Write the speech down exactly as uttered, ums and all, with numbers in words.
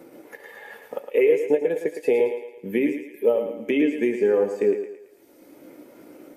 A is negative sixteen, v, um, B is v zero, and C is